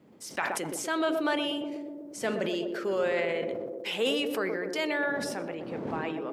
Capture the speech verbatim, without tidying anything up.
expected sum of money. Somebody could pay for your dinner. Somebody could buy you a